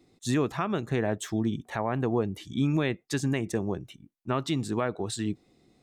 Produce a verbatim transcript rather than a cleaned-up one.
只有他们可以来处理台湾的问题，因为这是内政问题，然后禁止外国势力